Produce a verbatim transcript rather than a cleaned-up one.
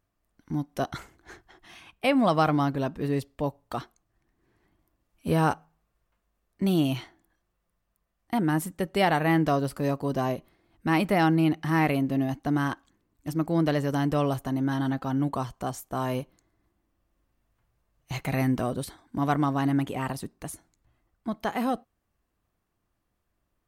Mutta ei mulla varmaan kyllä pysyisi pokka. Ja niin, en mä sitten tiedä rentoutusko joku tai mä itse on niin häiriintynyt, että mä, jos mä kuuntelisin jotain tollasta, niin mä en ainakaan nukahtaisi tai ehkä rentoutus. Mä varmaan vain enemmänkin ärsyttäisi. Mutta ehdot...